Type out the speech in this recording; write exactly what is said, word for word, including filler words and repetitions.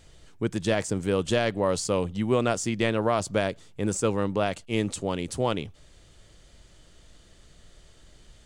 with the Jacksonville Jaguars. So you will not see Daniel Ross back in the silver and black in twenty twenty.